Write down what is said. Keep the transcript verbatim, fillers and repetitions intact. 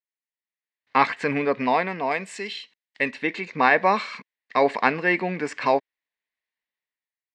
achtzehnhundertneunundneunzig entwickelt Maybach auf Anregung des Kaufmanns